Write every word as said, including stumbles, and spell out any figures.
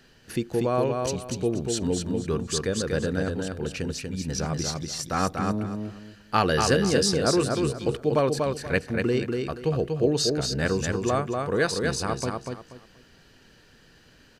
Ratifikoval přístupovou smlouvu do Ruskem vedeného společenství nezávislých států, ale země se na rozdíl od pobaltských republik a toho Polska nerozhodla pro jasně západ